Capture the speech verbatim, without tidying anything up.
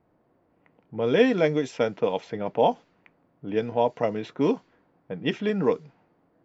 Malay Language Centre of Singapore, Lianhua Primary School and Evelyn Road.